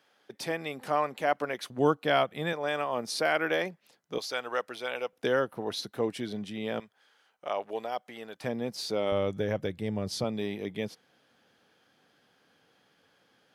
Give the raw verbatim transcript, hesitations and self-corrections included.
attending Colin Kaepernick's workout in Atlanta on Saturday. They'll send a representative up there. Of course, the coaches and G M uh, will not be in attendance. Uh, they have that game on Sunday against